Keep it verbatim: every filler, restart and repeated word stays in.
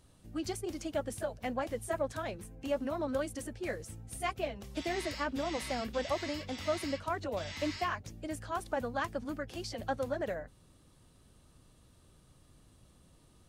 We just need to take out the soap and wipe it several times. The abnormal noise disappears. Second, if there is an abnormal sound when opening and closing the car door, in fact, it is caused by the lack of lubrication of the limiter.